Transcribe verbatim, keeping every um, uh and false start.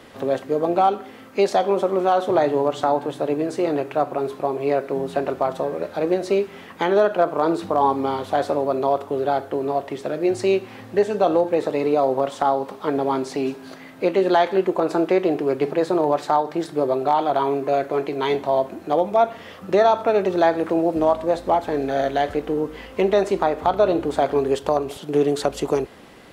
West Bay of Bengal. A cyclone circle also lies over southwest Arabian Sea, and a trough runs from here to central parts of Arabian Sea. Another trough runs from uh, Saisar over North Gujarat to northeast Arabian Sea. This is the low pressure area over South Andaman Sea. It is likely to concentrate into a depression over southeast Bay of Bengal around uh, twenty-ninth of November. Thereafter, it is likely to move northwestwards and uh, likely to intensify further into cyclonic storms during subsequent